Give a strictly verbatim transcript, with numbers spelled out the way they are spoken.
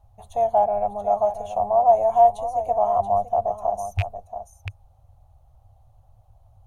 تاریخچه قرار ملاقات شما و یا هر چیزی که با هم مرتبط است.